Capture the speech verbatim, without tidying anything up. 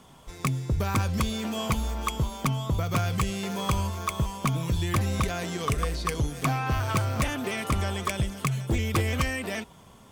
Bàbá mímọ́, bàbá mímọ́, mo lè rí ayọ̀ rẹ ṣe o bàbá. Dem dey tingalingalin, we dey make dem.